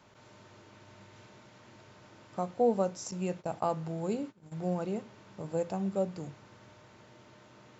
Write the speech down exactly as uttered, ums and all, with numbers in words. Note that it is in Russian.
какого цвета обои в море в этом году